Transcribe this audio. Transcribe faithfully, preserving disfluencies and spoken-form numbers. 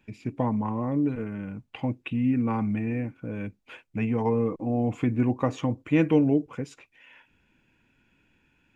Et c'est pas mal, euh, tranquille, la mer. euh, D'ailleurs, euh, on fait des locations pieds dans l'eau presque.